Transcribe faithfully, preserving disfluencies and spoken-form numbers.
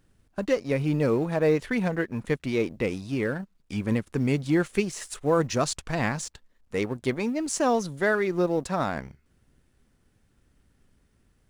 Aditya, he knew, had a three hundred fifty-eight day year. Even if the mid-year feasts were just past, they were giving themselves very little time.